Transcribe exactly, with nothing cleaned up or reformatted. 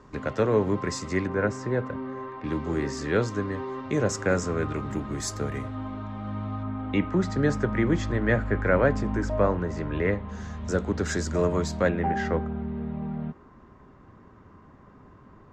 для которого вы просидели до рассвета, любуясь звездами и рассказывая друг другу истории. И пусть вместо привычной мягкой кровати ты спал на земле, закутавшись головой в спальный мешок,